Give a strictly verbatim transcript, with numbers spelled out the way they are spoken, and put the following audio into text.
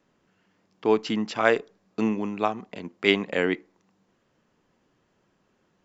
Toh Chin Chye Ng Woon Lam and Paine Eric